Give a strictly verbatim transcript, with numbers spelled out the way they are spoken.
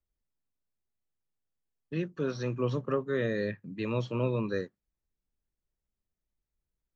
Sí, pues incluso creo que vimos uno donde